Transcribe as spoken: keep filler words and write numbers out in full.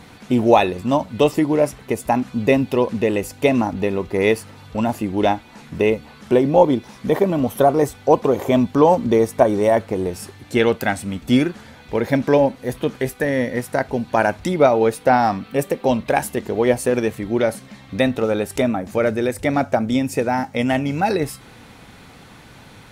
iguales, ¿no? Dos figuras que están dentro del esquema de lo que es una figura de Playmobil. Déjenme mostrarles otro ejemplo de esta idea que les quiero transmitir. Por ejemplo, esto, este, esta comparativa o esta, este contraste que voy a hacer de figuras dentro del esquema y fuera del esquema también se da en animales.